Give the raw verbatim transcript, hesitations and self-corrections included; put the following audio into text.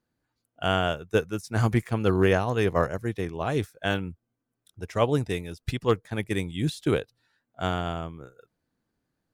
uh, that that's now become the reality of our everyday life. And the troubling thing is people are kind of getting used to it. Um,